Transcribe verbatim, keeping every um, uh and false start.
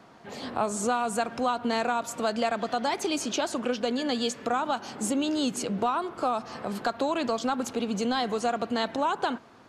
За зарплатное рабство для работодателей сейчас у гражданина есть право заменить банк, в который должна быть переведена его заработная плата.